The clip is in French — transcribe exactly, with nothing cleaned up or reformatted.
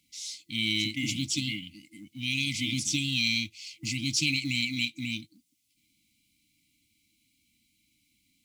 Euh, je retiens, voilà, je retiens, euh, je retiens le, le, le, le